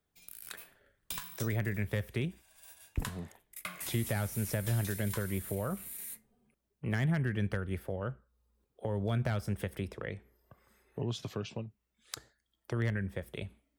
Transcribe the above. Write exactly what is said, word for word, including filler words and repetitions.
three hundred fifty, mm-hmm. two thousand seven hundred thirty-four, nine hundred thirty-four, or one thousand fifty-three. What was the first one? three hundred fifty.